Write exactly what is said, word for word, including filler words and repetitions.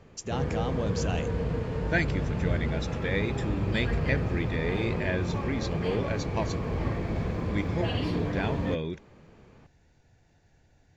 dot com website. Thank you for joining us today to make every day as reasonable as possible. We hope you will download